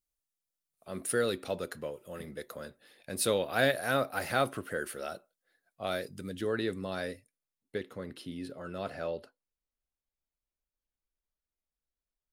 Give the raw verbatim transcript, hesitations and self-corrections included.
I'm fairly public about owning Bitcoin. And so I, I have prepared for that. Uh, the majority of my Bitcoin keys are not held